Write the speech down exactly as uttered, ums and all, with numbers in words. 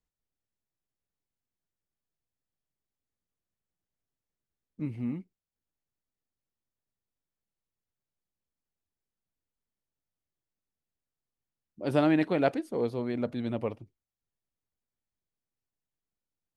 Ujú. ¿Esa no viene con el lápiz o eso el lápiz viene aparte?